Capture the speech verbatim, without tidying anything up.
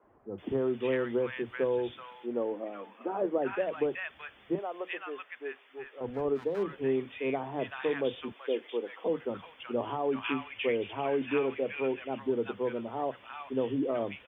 you know, Terry Glenn, rest his soul, you know, uh, guys like that. But then I look at this, this, this uh, Notre Dame team, and I have so much respect for the coach on, you know, how he treats players, how he built up that program, not built up the program, how, you know, he um,